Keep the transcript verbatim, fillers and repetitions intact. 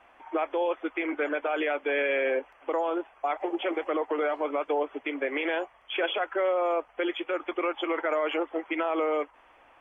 La două sute timp de medalia de bronz, acum cel de pe locul doi a fost la două sute timp de mine și așa că felicitări tuturor celor care au ajuns în finală.